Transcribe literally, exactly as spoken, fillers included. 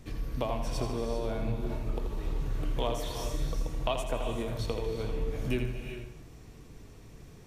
bounces as well, and last last couple games, so uh, didn't